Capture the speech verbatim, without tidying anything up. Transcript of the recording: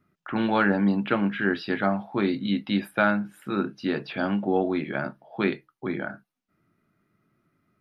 中国人民政治协商会议第三、四届全国委员会委员。